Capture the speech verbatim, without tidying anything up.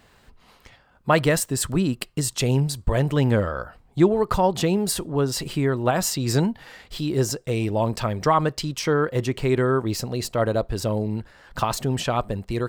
My guest this week is James Brendlinger. You will recall James was here last season. He is a longtime drama teacher, educator, recently started up his own costume shop and theater